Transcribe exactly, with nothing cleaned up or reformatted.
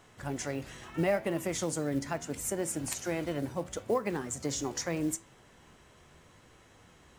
country. American officials are in touch with citizens stranded and hope to organize additional trains.